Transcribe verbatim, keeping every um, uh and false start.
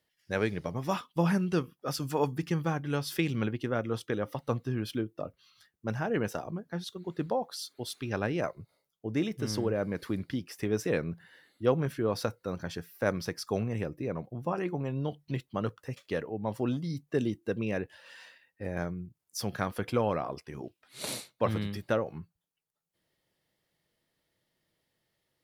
när jag var yngre, bara, men va? Vad hände? Alltså, vad, vilken värdelös film eller vilket värdelös spel, jag fattar inte hur det slutar. Men här är det så här, men kanske ska gå tillbaks och spela igen. Och det är lite mm. så det är med Twin Peaks tv-serien. Jag och min fru har sett den kanske fem, sex gånger helt igenom. Och varje gång är det något nytt man upptäcker. Och man får lite, lite mer eh, som kan förklara alltihop. Bara för mm. att du tittar om.